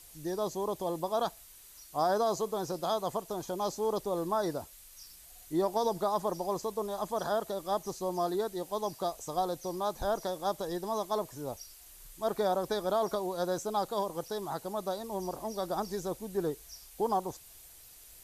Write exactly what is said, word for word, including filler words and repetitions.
ديدا سورة البقرة آيات صدق سدحات أفرتن شنا سورة المائدة يقضب كأفر بقول صدق أفر حير كإقامة الصوماليات يقضب كسقال التمنات حير كإقامة عيد ماذا قلب كذا مركي أركتي غرالك وهذا سنة كهر قرتي محكمة إنه مرحوم كعنتي سكودلي كنا رفت